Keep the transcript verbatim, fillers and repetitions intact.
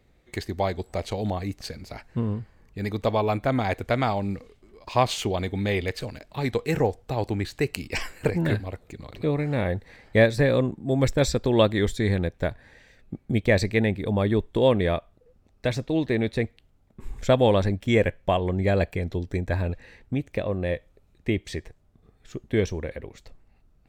oikeasti vaikuttaa, että se on oma itsensä. Mm. Ja niin kuin tavallaan tämä, että tämä on hassua niin kuin meille, että se on aito erottautumistekijä rekrymarkkinoilla. Juuri näin. Ja se on, mun mielestä tässä tullaankin just siihen, että mikä se kenenkin oma juttu on. Ja tässä tultiin nyt sen savolaisen kierrepallon jälkeen tultiin tähän, mitkä on ne tipsit työsuhde-edusta.